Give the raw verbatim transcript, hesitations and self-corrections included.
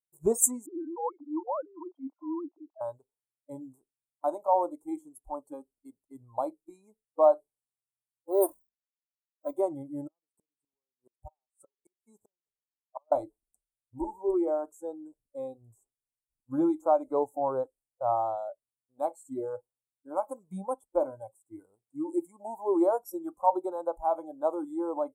this season is going to be one in which you truly contend, and I think all indications point to it, it might be, but if, again, you, you're not so if you think, all right, move Louis Eriksson and really try to go for it uh, next year, you're not going to be much better next year. You, if you move Louis Eriksson, you're probably going to end up having another year like